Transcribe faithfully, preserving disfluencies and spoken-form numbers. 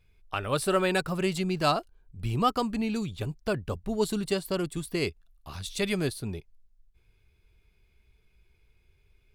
అనవసరమైన కవరేజీ మీద బీమా కంపెనీలు ఎంత డబ్బు వసూలు చేస్తారో చూస్తే ఆశ్చర్యమేస్తుంది.